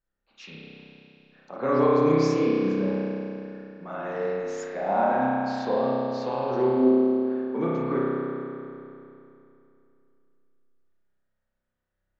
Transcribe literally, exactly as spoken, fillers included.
que tinha. Só que eram jogos muito simples, né? Mas, cara, só, só no jogo. Como eu procuro.